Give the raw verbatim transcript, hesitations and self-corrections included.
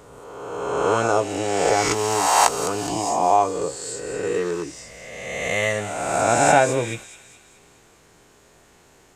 one of them, one of these, and that's what we